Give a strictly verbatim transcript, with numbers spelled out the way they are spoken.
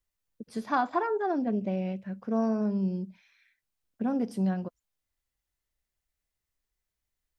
그치, 사, 사람 사는 데인데 다 그런 그런 게 중요한 거.